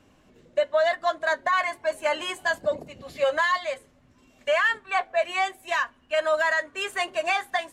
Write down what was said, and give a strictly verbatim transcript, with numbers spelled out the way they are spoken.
de poder contratar especialistas constitucionales de amplia experiencia que nos garanticen que en esta